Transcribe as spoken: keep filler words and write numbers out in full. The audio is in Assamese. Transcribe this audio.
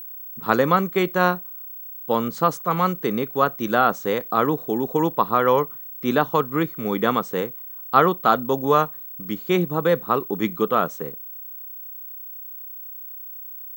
ভালেমান কেইটা পঞ্চাছটামান তেনেকুৱা টিলা আছে আৰু সৰু সৰু পাহাৰৰ টিলা সদৃশ মৈদাম আছে আৰু তাত বগোৱা বিশেষভাৱে ভাল অভিজ্ঞতা আছে।